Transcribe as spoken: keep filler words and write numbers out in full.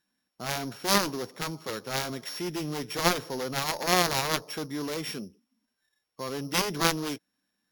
I am filled with comfort. I am exceedingly joyful in our, all our tribulation. For indeed when we